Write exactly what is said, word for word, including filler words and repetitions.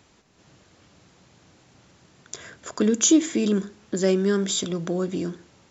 включи фильм займемся любовью